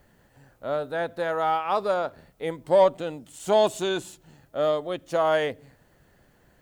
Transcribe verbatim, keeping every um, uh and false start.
uh, that there are other important sources uh, which I